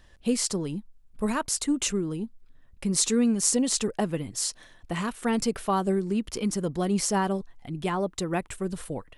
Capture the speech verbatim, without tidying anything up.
Hastily, perhaps too truly, construing the sinister evidence, the half-frantic father leaped into the bloody saddle and galloped direct for the fort.